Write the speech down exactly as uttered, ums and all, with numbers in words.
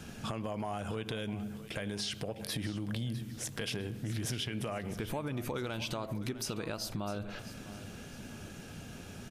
Haben wir mal heute ein kleines Sportpsychologie-Special, wie wir so schön sagen. Bevor wir in die Folge rein starten, gibt es aber erstmal